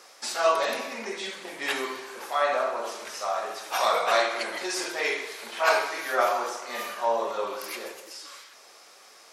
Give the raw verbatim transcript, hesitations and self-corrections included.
So anything that you can do to find out what's inside, it's fun, right? You anticipate and try to figure out what's in all of those gifts.